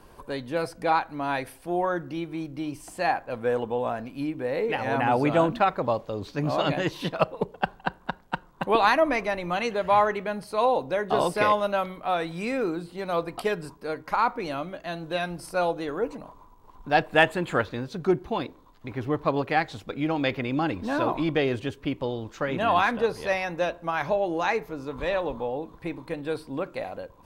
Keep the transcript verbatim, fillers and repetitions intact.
They just got my four D V D set available on eBay. Now, now we don't talk about those things okay. on this show. Well, I don't make any money. They've already been sold. They're just okay. selling them uh, used. You know, the kids uh, copy them and then sell the original. That, that's interesting. That's a good point because we're public access, but you don't make any money. No. So eBay is just people trading. No, I'm stuff, just yeah. saying that my whole life is available. People can just look at it.